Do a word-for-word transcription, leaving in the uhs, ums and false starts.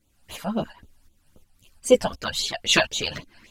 för. Citat av Churchill.